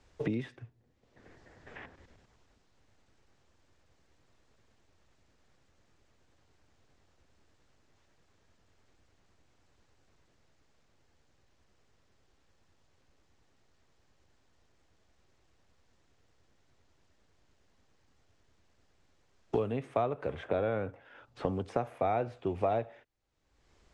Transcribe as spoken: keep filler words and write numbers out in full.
pista. Pô, nem fala, cara. Os caras são muito safados. Tu vai.